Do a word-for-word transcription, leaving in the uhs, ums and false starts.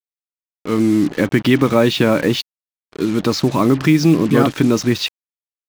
ähm, R P G-Bereich ja echt, wird das hoch angepriesen und ja. Leute finden das richtig.